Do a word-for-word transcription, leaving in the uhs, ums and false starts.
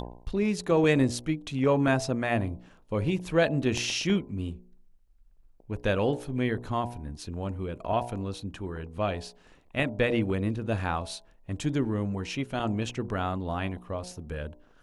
Please go in and speak to yo Massa Manning, for he threatened to shoot me." With that old familiar confidence in one who had often listened to her advice, Aunt Betty went into the house and to the room where she found Mister Brown lying across the bed,